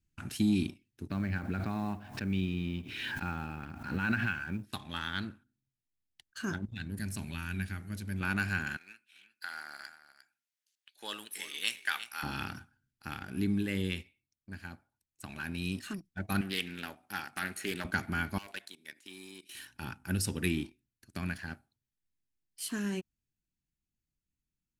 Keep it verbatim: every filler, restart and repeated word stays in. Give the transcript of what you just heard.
ที่ถูกต้องไหมครับแล้วก็จะมีร้านอาหารสองร้านร้านอาหารด้วยกันสองร้านนะครับก็จะเป็นร้านอาหารครัวลุงเอ๋กับริมเลนะครับสองร้านนี้แล้วตอนเย็นเราตอนกลางคืนเรากลับมาก็ไปกินกันที่อนุสาวรีย์ถูกต้องนะครับใช่